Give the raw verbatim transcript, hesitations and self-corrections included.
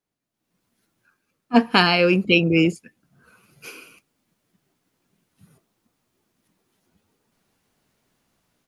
Eu entendo isso.